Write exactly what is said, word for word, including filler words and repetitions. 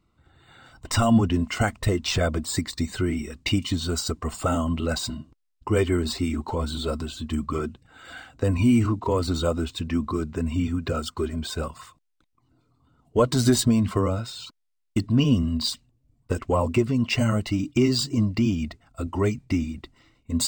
The Talmud in Tractate Shabbat sixty-three uh, teaches us a profound lesson. Greater is he who causes others to do good than he who causes others to do good than he who does good himself. What does this mean for us? It means that while giving charity is indeed a great deed, in